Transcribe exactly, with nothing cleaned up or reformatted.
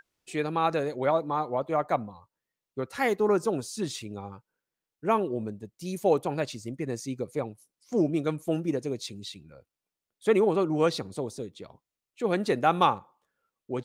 觉他妈的我要妈我要对他干嘛？有太多的这种事情啊，让我们的 default 状态其实已经变成是一个非常负面跟封闭的这个情形了。所以你问我说如何享受社交，就很简单嘛。我